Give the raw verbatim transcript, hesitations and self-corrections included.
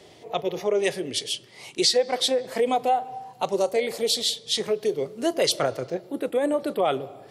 από το φόρο διαφήμισης. Εισέπραξε χρήματα από τα τέλη χρήσης συγχρονητήτων. Δεν τα εισπράτατε ούτε το ένα ούτε το άλλο.